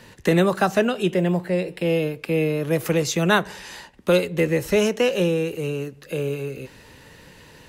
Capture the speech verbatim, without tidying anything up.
tenemos que hacernos y tenemos que, que, que reflexionar. Pues desde C G T eh, eh, eh,